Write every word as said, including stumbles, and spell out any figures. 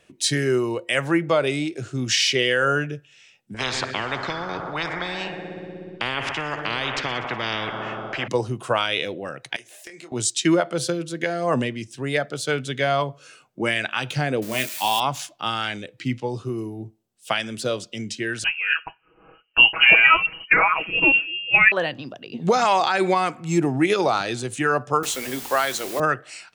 to everybody who shared this article with me after I talked about people who cry at work. I think it was two episodes ago or maybe three episodes ago when I kind of went off on people who find themselves in tears. At anybody. Well, I want you to realize if you're a person who cries at work,